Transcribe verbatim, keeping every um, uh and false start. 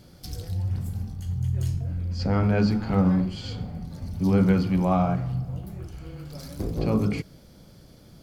Sound as it comes, we live as we lie. Tell the truth.